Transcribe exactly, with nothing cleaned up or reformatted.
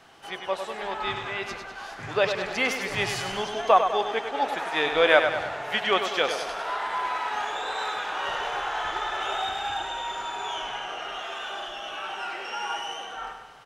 По сумме вот этих удачных действий здесь Нурсултан Болотбекулов, кстати говоря, ведет сейчас.